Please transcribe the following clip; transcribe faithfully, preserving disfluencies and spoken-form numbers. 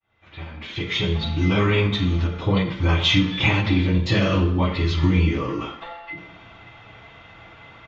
And fiction's blurring to the point that you can't even tell what is real.